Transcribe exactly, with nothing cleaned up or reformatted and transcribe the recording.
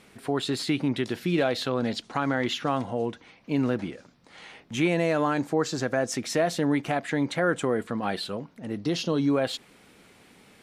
forces seeking to defeat ISIL in its primary stronghold in Libya. G N A-aligned forces have had success in recapturing territory from ISIL, and additional U S